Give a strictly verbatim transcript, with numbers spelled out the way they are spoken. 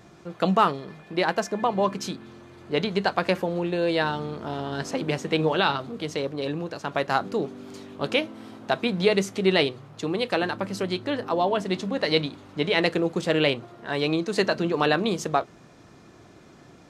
kembang. Dia atas kembang, bawah kecil. Jadi dia tak pakai formula yang uh, saya biasa tengok lah. Mungkin saya punya ilmu tak sampai tahap tu. Okey. Tapi dia ada skill dia lain. Cumanya kalau nak pakai surgical, awal-awal saya cuba tak jadi. Jadi anda kena ukur cara lain. uh, Yang itu saya tak tunjuk malam ni sebab